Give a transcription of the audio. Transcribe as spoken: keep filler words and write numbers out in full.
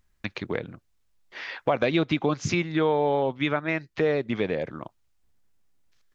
anche quello. Guarda, io ti consiglio vivamente di vederlo.